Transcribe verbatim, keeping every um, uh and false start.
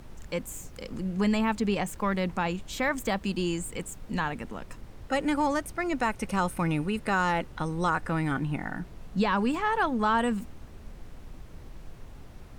it's when they have to be escorted by sheriff's deputies, it's not a good look. But Nicole, let's bring it back to California. We've got a lot going on here. Yeah, we had a lot of